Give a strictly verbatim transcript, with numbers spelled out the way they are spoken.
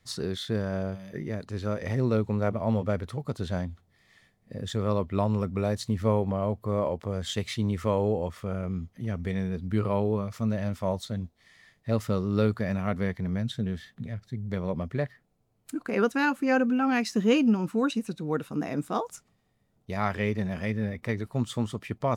Dus uh, ja, het is wel heel leuk om daarbij allemaal bij betrokken te zijn. Uh, zowel op landelijk beleidsniveau, maar ook uh, op uh, sectieniveau of um, ja, binnen het bureau uh, van de N V A L. En heel veel leuke en hardwerkende mensen. Dus ja, ik ben wel op mijn plek. Oké, okay, wat waren voor jou de belangrijkste redenen om voorzitter te worden van de N V A L? Ja, redenen, redenen. Kijk, er komt soms op je pad